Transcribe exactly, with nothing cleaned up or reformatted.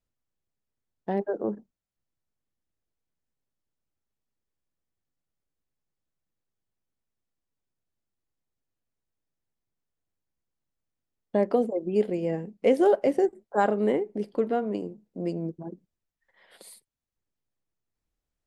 Ay, no, tacos de birria. Eso, eso es carne, disculpa mi, mi ignorancia.